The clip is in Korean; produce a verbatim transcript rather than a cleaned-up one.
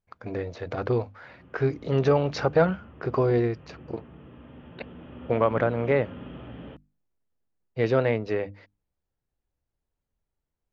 근데 이제 나도 그 인종차별? 그거에 자꾸 공감을 하는 게 예전에 이제